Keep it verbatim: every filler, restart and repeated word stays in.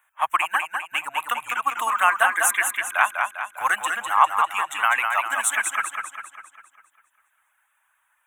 அப்படின்னா நீங்க மொத்தம் இருபத்தோரு நாள் தான் ரெஸ்ட் எடுத்தீங்களா? குறைஞ்சது நாற்பத்தி அஞ்சு நாளைக்காவது ரெஸ்ட் எடுக்கணும்.